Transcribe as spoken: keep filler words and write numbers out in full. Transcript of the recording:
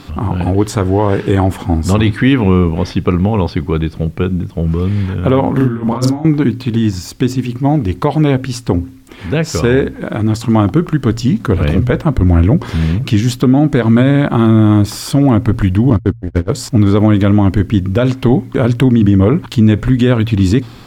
en, ouais. en Haute-Savoie et en France. Dans les cuivres, euh, principalement, alors c'est quoi? Des trompettes, des trombones des... Alors, le, le brass band utilise spécifiquement des cornets à piston. D'accord. C'est un instrument un peu plus petit que la ouais. trompette, un peu moins long, mmh. qui justement permet un son un peu plus doux, un peu plus véloce. Nous avons également un pupitre d'alto, alto mi bémol, qui n'est plus guère utilisé.